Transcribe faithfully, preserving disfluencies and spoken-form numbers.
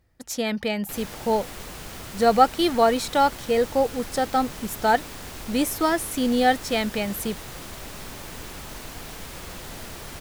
Championship हो, जबकि वरिष्ठ खेलको उच्चतम स्तर विश्व सिनियर च्याम्पियनसिप।